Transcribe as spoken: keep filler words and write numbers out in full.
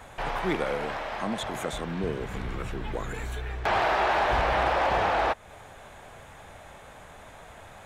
Aquilo, I must confess I'm more than a little worried.